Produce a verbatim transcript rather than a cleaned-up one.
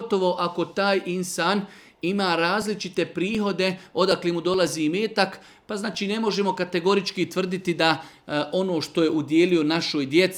pogotovo ako taj insan ima različite prihode, odakle mu dolazi imetak, pa znači ne možemo kategorički tvrditi da uh, ono što je udijelio našoj djeci